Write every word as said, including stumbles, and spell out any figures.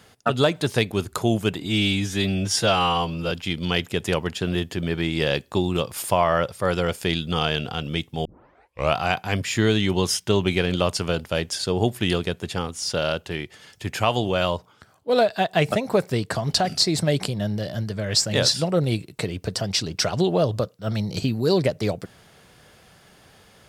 I'd like to think with COVID easing some that you might get the opportunity to maybe uh, go far further afield now and, and meet more. I, I'm sure that you will still be getting lots of invites, so hopefully you'll get the chance uh, to to travel well. Well, I, I think with the contacts he's making and the, and the various things, yes. Not only could he potentially travel well, but I mean, he will get the opportunity.